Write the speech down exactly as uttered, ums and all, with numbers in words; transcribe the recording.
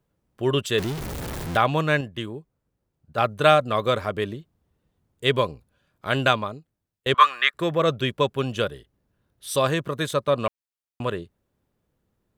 Puducherry, Daman and Diu, Dadra Nagar Haveli ଏବଂ ଆଣ୍ଡାମାନ ଏବଂ ନିକୋବର ଦ୍ୱୀପପୁଞ୍ଜରେ ଶହେ ପ୍ରତିଶତ ନ ରେ